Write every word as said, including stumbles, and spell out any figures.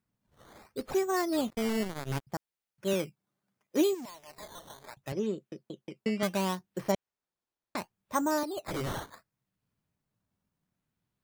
うちはね、そういうのが全く、ウインナーが長かったり、ウインナーが薄い。たまにあるよ。